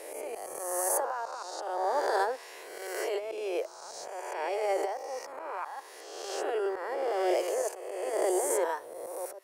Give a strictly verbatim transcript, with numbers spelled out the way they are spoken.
سبعة عشر في عيادات المعاملة والأجهزة اللازمة.